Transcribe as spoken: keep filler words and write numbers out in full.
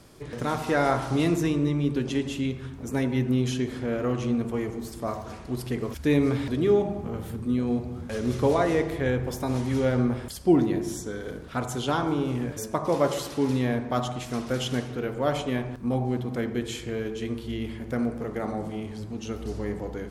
Trafia między innymi do dzieci z najbiedniejszych rodzin województwa łódzkiego. W tym dniu, w dniu Mikołajek, postanowiłem wspólnie z harcerzami spakować wspólnie paczki świąteczne, które właśnie mogły tutaj być dzięki temu programowi z budżetu wojewody.